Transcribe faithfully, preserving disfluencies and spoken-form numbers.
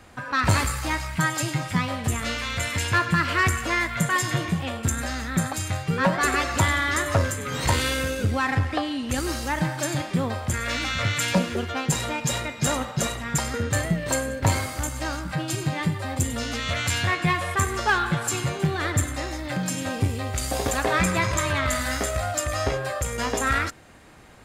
Apa hajat paling sayang, apa hajat paling enak, apa hajat war tiem war kedokan, syukur pesek kedodokan, ojo pindang teri, rada sambang sing luar negeri. Apa hajat sayang, bapak